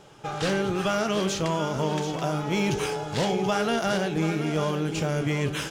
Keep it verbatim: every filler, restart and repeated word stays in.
دلبر و شاه و امیر موبل علی الکبیر